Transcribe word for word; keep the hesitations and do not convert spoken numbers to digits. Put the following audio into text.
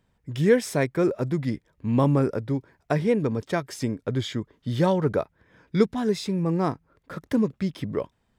Gear cycle ꯑꯗꯨꯒꯤ ꯃꯃꯜ ꯑꯗꯨ ꯑꯍꯦꯟꯕ ꯃꯆꯥꯛꯁꯤꯡ ꯑꯗꯨꯁꯨ ꯌꯥꯎꯔꯒ ꯂꯨꯄꯥ ꯂꯤꯁꯤꯡ ꯃꯉꯥ ꯈꯛꯇꯃꯛ ꯄꯤꯈꯤꯕ꯭ꯔꯣ?